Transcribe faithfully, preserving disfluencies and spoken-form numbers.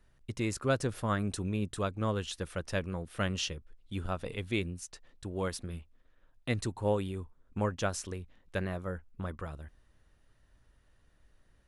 It is gratifying to me to acknowledge the fraternal friendship you have evinced towards me, and to call you, more justly than ever, my brother.